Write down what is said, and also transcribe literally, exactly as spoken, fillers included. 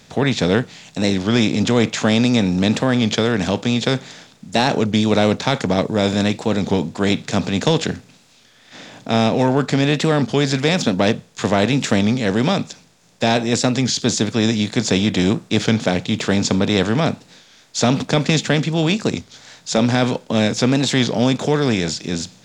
support each other and they really enjoy training and mentoring each other and helping each other, that would be what I would talk about rather than a quote-unquote great company culture. Uh, or we're committed to our employees' advancement by providing training every month. That is something specifically that you could say you do if, in fact, you train somebody every month. Some companies train people weekly. Some have, uh, some industries only quarterly is, is